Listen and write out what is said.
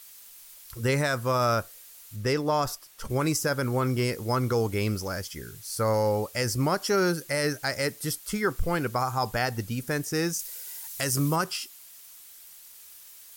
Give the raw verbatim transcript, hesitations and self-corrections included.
they have uh, they lost twenty-seven one game one goal games last year. So as much as as I just to your point about how bad the defense is, as much